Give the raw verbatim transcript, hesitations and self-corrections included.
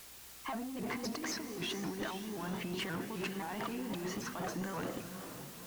Having an acoustic solution with only one feature will dramatically reduce its flexibility.